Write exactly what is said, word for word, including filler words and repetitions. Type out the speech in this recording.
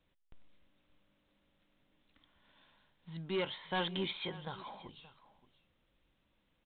сбер сожги все нахуй